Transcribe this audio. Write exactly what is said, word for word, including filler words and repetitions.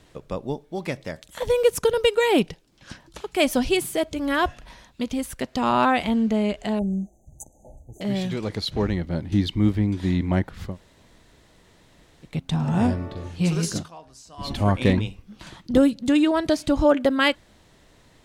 But, but we'll we'll get there. I think it's going to be great. Okay, so he's setting up with his guitar and the... Um, we uh, should do it like a sporting event. He's moving the microphone. Guitar. And, uh, Here so this is called the song he's talking. For Amy. Do, do you want us to hold the mic?